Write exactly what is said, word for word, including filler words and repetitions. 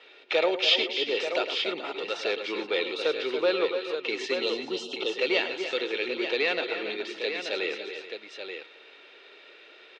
Carocci ed è stato firmato da Sergio Lubello. Sergio Lubello che insegna linguistica italiana, storia della lingua italiana all'Università di Salerno.